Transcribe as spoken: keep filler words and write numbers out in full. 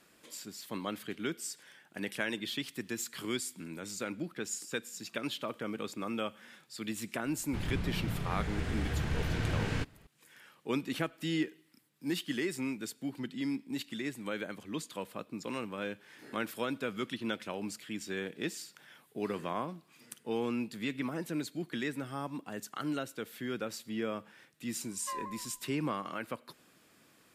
Das ist von Manfred Lütz, eine kleine Geschichte des Größten. Das ist ein Buch, das setzt sich ganz stark damit auseinander, so diese ganzen kritischen Fragen in Bezug auf den Glauben. Und ich habe die nicht gelesen, das Buch mit ihm nicht gelesen, weil wir einfach Lust drauf hatten, sondern weil mein Freund da wirklich in einer Glaubenskrise ist oder war. Und wir gemeinsam das Buch gelesen haben als Anlass dafür, dass wir dieses, dieses Thema einfach